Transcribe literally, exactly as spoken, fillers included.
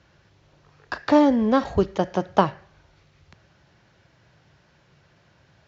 какая нахуй та та та